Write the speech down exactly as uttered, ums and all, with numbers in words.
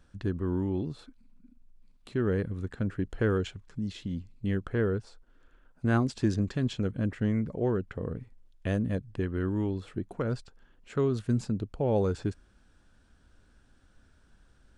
de Beruls, curé of the country parish of Clichy, near Paris, announced his intention of entering the oratory, and at de Beruls' request chose Vincent de Paul as his